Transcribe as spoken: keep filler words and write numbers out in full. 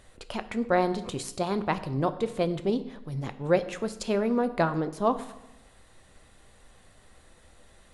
To Captain Brandon to stand back and not defend me when that wretch was tearing my garments off?